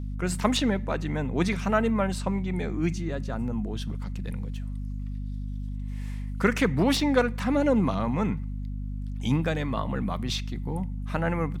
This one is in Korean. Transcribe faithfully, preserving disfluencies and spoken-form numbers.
그래서 탐심에 빠지면 오직 하나님만을 섬기며 의지하지 않는 모습을 갖게 되는 거죠. 그렇게 무엇인가를 탐하는 마음은 인간의 마음을 마비시키고 하나님을